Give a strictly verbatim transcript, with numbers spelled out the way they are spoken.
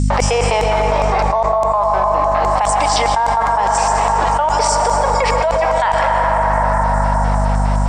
faz pijamas, então isso tudo me ajudou demais.